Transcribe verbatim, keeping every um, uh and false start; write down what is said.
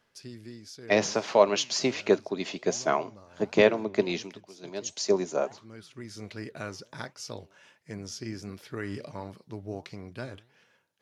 Essa forma específica de codificação requer um mecanismo de cruzamento especializado.